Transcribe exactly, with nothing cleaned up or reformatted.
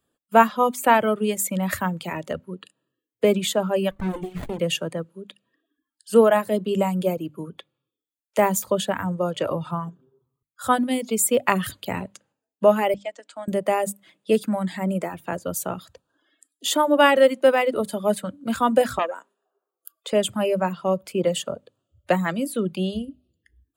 وهاب سر را روی سینه خم کرده بود. به ریشه های قالی خیره شده بود. زورق بیلنگری بود. دستخوش امواج اوهام. خانم ادریسی اخم کرد. با حرکت تند دست یک منحنی در فضا ساخت. شامو بردارید ببرید اتاقاتون. میخوام بخوابم. چشمهای وهاب تیره شد. به همین زودی؟